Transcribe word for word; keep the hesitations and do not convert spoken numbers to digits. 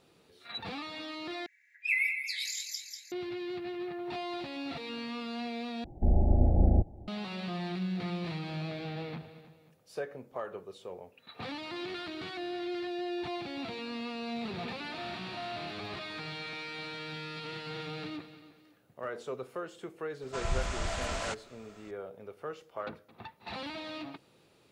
Second part of the solo. All right, so the first two phrases are exactly the same as in the uh, in the first part.